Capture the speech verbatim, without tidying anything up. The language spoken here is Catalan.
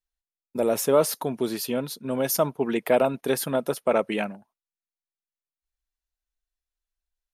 De les seves composicions només se'n publicaren tres sonates per a piano.